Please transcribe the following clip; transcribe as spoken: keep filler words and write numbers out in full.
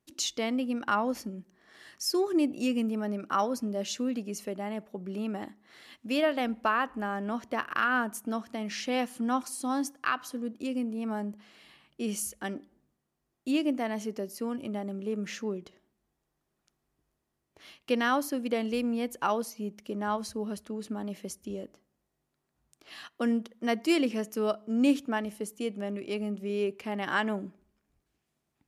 nicht ständig im Außen. Such nicht irgendjemand im Außen, der schuldig ist für deine Probleme. Weder dein Partner, noch der Arzt, noch dein Chef, noch sonst absolut irgendjemand ist an irgendeiner Situation in deinem Leben schuld. Genauso wie dein Leben jetzt aussieht, genauso hast du es manifestiert. Und natürlich hast du nicht manifestiert, wenn du irgendwie, keine Ahnung,